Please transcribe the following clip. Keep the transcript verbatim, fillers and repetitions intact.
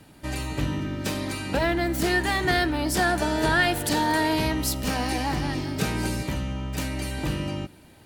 Burning through the memories of a lifetime's past.